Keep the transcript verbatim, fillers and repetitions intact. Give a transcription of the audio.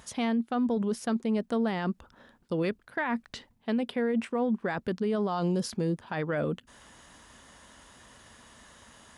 His hand fumbled with something at the lamp. The whip cracked, and the carriage rolled rapidly along the smooth high road.